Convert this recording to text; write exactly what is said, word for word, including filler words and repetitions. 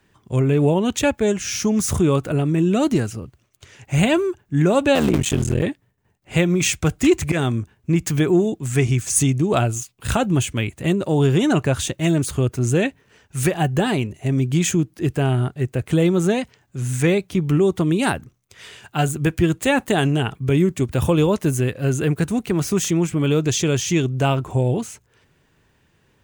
או לוורנר צ'פל שום זכויות על המלודיה הזאת. הם לא בעלים של זה, הם משפטית גם נתבעו והפסידו, אז חד משמעית, אין עוררין על כך שאין להם זכויות על זה, ועדיין הם הגישו את, ה, את הקליים הזה, וקיבלו אותו מיד. אז בפרטי הטענה ביוטיוב, אתה יכול לראות את זה, אז הם כתבו כי הם עשו שימוש במלודיה של השיר Dark Horse,